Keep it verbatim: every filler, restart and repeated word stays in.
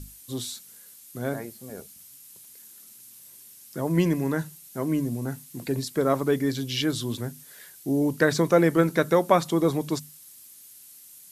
né? É isso mesmo. É o mínimo, né? É o mínimo, né? O que a gente esperava da igreja de Jesus, né? O Terção tá lembrando que até o pastor das motocicletas